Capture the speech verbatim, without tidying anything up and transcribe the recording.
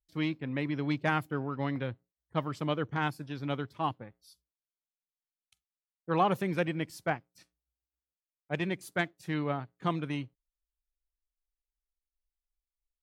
week and maybe the week after, we're going to cover some other passages and other topics. There are a lot of things I didn't expect. I didn't expect to uh, come to the